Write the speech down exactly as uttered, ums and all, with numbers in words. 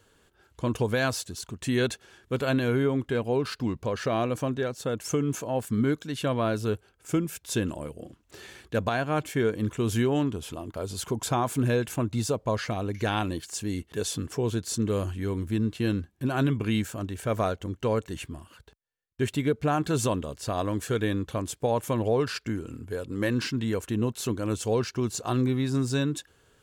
Kontrovers diskutiert wird eine Erhöhung der Rollstuhlpauschale von derzeit fünf auf möglicherweise fünfzehn Euro. Der Beirat für Inklusion des Landkreises Cuxhaven hält von dieser Pauschale gar nichts, wie dessen Vorsitzender Jürgen Windchen in einem Brief an die Verwaltung deutlich macht. Durch die geplante Sonderzahlung für den Transport von Rollstühlen werden Menschen, die auf die Nutzung eines Rollstuhls angewiesen sind,